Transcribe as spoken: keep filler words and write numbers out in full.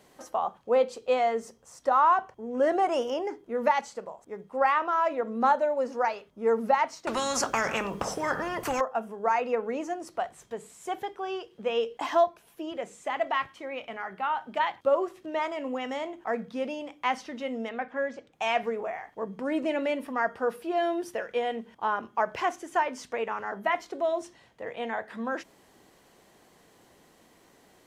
which is stop limiting your vegetables. Your grandma, your mother was right. Your vegetables are important for a variety of reasons, but specifically they help feed a set of bacteria in our gut. Both men and women are getting estrogen mimickers everywhere. We're breathing them in from our perfumes. They're in um, our pesticides sprayed on our vegetables. They're in our commercial